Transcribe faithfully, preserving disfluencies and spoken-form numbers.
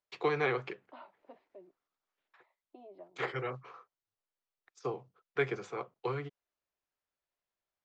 聞こえないわけ。あ、確かに。いいじゃん。だから、そう、だけどさ、泳ぎ